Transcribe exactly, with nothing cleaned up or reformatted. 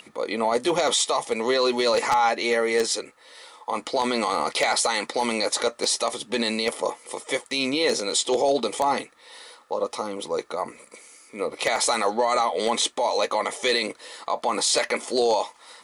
But, you know, I do have stuff in really, really hard areas and on plumbing, on uh, cast iron plumbing that's got this stuff that's been in there for, for fifteen years and it's still holding fine. A lot of times, like, um, you know, the cast iron will rot out in one spot, like on a fitting up on the second floor.